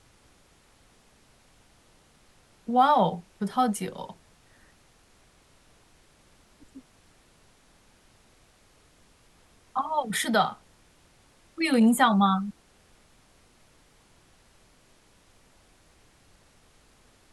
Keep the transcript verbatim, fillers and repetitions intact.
哇哦，葡萄酒。哦，是的，会有影响吗？